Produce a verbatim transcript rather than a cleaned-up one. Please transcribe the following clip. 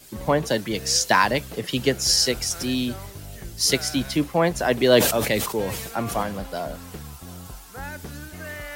points, I'd be ecstatic. If he gets sixty, sixty-two points, I'd be like, okay, cool. I'm fine with that.